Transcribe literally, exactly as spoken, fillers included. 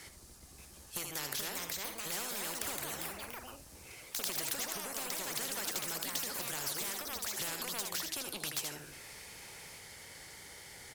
Jednakże Leon miał problem. Kiedy ktoś próbował go oderwać od magicznych obrazów, reagował krzykiem i biciem.